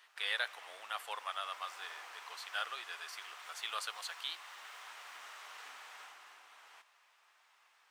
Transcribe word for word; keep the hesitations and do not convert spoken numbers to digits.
que era como una forma nada más de, de cocinarlo y de decirlo, así lo hacemos aquí.